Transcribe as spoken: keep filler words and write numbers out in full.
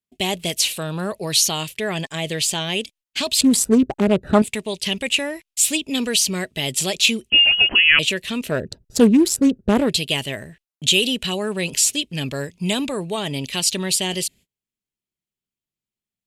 bed that's firmer or softer on either side, helps you sleep at a comfortable temperature. Sleep Number smart beds let you equalize your comfort, so you sleep better together. J D Power ranks Sleep Number number one in customer satisfaction.